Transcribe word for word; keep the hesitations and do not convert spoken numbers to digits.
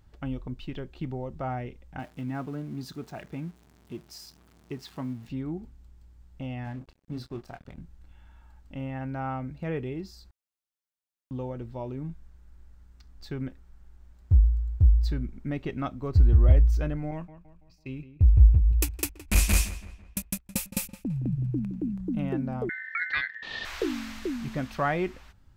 on your computer keyboard by uh, enabling musical typing. It's it's from View and Musical Typing, and um, here it is. Lower the volume to to make it not go to the reds anymore. See, and um, you can try it